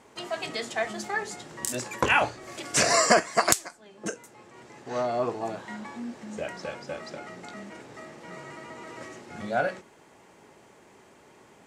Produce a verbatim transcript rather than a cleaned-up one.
Can you fucking discharge this first? This. Ow! Wow, that was a lot of. Zap, zap, zap, zap. You got it?